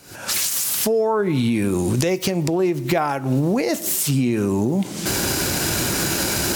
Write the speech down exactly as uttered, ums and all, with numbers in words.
for you. They can believe God with you.